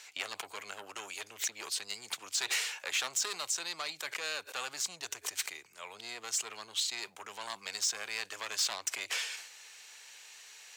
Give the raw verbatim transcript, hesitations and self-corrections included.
Jana Pokorného budou jednotlivý ocenění tvůrci. Šanci na ceny mají také televizní detektivky. Loni ve sledovanosti bodovala minisérie devadesátky.